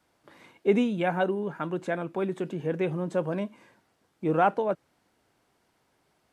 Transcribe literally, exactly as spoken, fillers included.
यदि यहाँहरू हाम्रो च्यानल पहिलोचोटि हेर्दै हुनुहुन्छ भने यो रातो